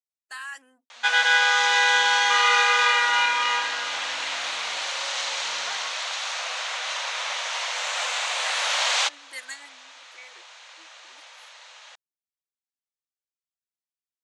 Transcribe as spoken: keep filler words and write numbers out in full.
tan...